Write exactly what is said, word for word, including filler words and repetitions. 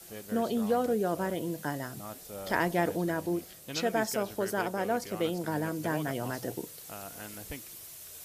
نوعی یار و یاور این قلم که اگر او نبود چه بسا خزعبلات که به این قلم در نیامده بود.